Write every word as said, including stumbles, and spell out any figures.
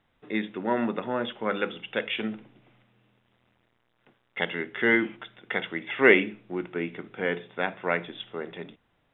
is the one with the highest required levels of protection. Category two, category three would be compared to the apparatus for intended